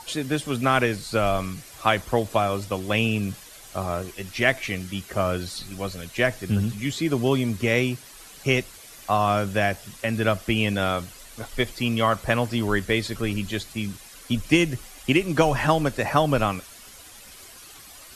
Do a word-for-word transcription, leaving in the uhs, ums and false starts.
this was not as um, high profile as the Lane uh, ejection because he wasn't ejected. Mm-hmm. But did you see the William Gay hit uh, that ended up being a fifteen-yard penalty where he basically he just he he did he didn't go helmet to helmet on